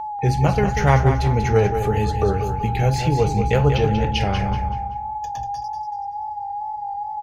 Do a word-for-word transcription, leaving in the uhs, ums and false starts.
His mother traveled to Madrid for his birth because he was an illegitimate child.